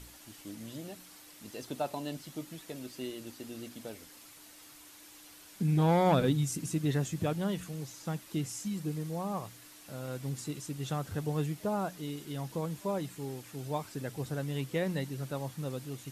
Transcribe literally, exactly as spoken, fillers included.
plus usine. Est-ce que tu attendais un petit peu plus quand même de ces, de ces deux équipages? Non, euh, c'est déjà super bien. Ils font cinq et six de mémoire. Euh, donc c'est déjà un très bon résultat. Et, et encore une fois, il faut, faut voir que c'est de la course à l'américaine avec des interventions de la voiture de